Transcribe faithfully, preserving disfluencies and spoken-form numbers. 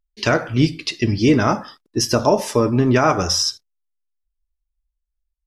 Stichtag liegt im Jänner des darauffolgenden Jahres.